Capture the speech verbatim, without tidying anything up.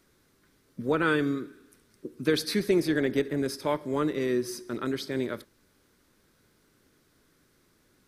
What I'm, there's two things you're going to get in this talk. One is an understanding of